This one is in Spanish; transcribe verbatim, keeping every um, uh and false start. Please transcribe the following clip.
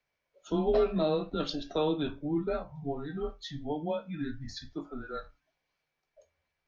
Fue gobernador de los estados de Puebla, Morelos, Chihuahua y del Distrito Federal.